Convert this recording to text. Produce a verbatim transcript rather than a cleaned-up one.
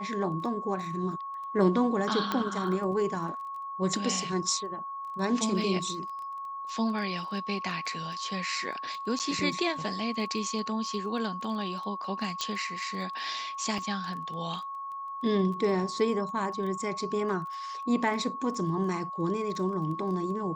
是冷冻过来的嘛，冷冻过来就更加没啊，有味道了，我是不喜对，欢吃的，完风味也全变质。风味儿也会被打折，确实，尤其是的，是是的，淀粉类的这些东西，如果冷冻了以后，口感确实是下降很多。嗯，对啊，所以的话就是在这边嘛，一般是不怎么买国内那种冷冻的，因为我